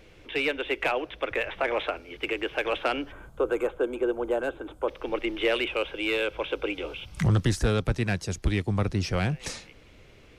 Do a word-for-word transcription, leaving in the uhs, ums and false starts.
O sigui, hem de ser cauts perquè està glaçant, i estic que està glaçant, tota aquesta mica de mullana se'ns pot convertir en gel i això seria força perillós. Una pista de patinatge es podria convertir això, eh?